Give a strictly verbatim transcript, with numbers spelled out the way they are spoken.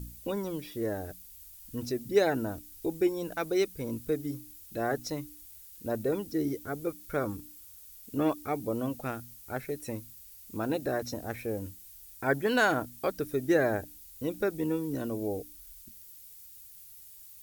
Wonyim hwee a nkyɛ bia na obenyin abɛyɛ panyimpa bi daakye na dɛm gye yi abɛpram no abɔ no nkwa ahwete ma ne daakye ahwere no. Adwene a ɔtɔ fa bi a nyimpa binom nya no wɔ